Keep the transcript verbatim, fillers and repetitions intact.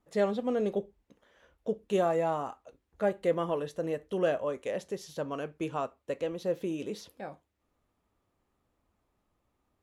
Siellä on semmoinen niin kuin kukkia ja kaikkea mahdollista niin, että tulee oikeasti se semmoinen pihatekemisen fiilis. Joo.